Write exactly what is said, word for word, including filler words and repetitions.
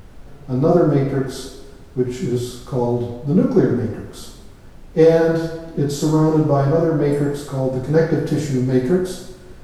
another matrix which is called the nuclear matrix. And it's surrounded by another matrix called the connective tissue matrix,